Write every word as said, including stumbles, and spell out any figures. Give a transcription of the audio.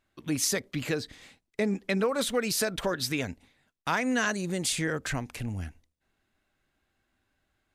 sick because, and, and notice what he said towards the end. I'm not even sure Trump can win.